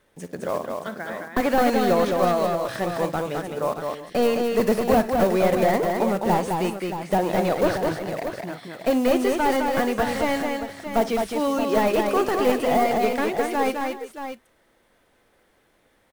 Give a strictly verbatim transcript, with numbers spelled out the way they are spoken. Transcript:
Vedrò okay. Anche da in loro geen contact met vedrò en dit is ook awareness om 'n plastic ding in jou oog te kry. En net soos wat dit aan die begin wat jy voel jy het kontaklense in, jy kan besluit